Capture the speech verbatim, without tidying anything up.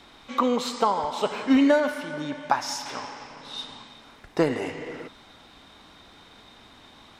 constance, une infinie patience. Telle est